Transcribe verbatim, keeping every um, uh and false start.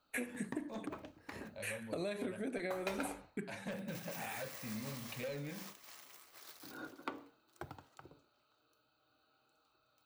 اغمض الله يخرب انا بيتك يا مدرس. أنا قعدت يوم كامل